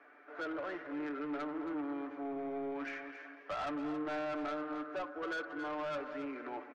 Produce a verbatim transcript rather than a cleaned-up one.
كالعهن المنفوش فأما من ثقلت موازينه